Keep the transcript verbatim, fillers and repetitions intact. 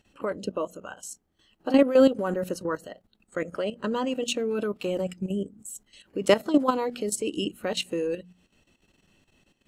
important to both of us. But I really wonder if it's worth it. Frankly, I'm not even sure what organic means. We definitely want our kids to eat fresh food,